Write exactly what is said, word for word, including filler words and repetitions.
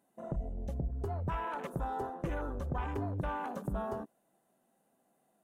All for you, one girl for